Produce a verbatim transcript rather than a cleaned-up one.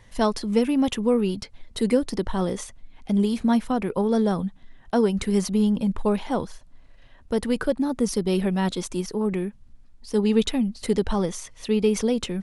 felt very much worried to go to the palace and leave my father all alone, owing to his being in poor health. But we could not disobey Her Majesty's order, so we returned to the palace three days later.